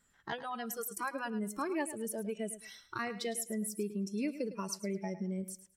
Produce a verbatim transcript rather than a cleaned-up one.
I don't know what I'm supposed to talk about in this podcast episode because I've just been speaking to you for the past forty-five minutes.